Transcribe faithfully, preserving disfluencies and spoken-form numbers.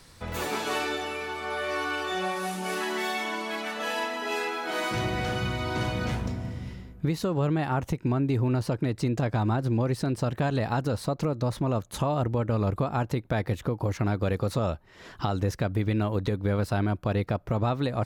विश्वभरमै आर्थिक मन्दी हुन सक्ने चिन्ताका माझ मोरिसन सरकारले आज सत्र दशमलव छ अर्ब डलरको आर्थिक प्याकेजको घोषणा गरेको छ। हाल देशका विभिन्न उद्योग व्यवसायमा परेका प्रभावले